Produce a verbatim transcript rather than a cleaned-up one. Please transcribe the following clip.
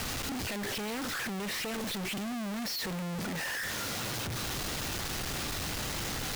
Calcaire, le fer devient insoluble.